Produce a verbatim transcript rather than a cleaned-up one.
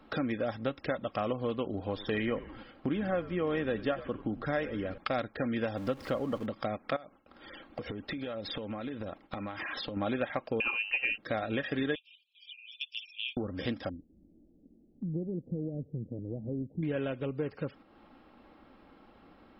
kamid ah dadka dhaqaalahooda uu hooseeyo. Wariyaha V O A da Jaafar Kuukay ayaa qaar kamid ah dadka u dhaqdhaqaaqa qaxootiga Soomaalida ama Soomaalida xaqooda ka la xiriiray warbixintan. Gobolka Washington waxa uu ku yaalaa galbeedka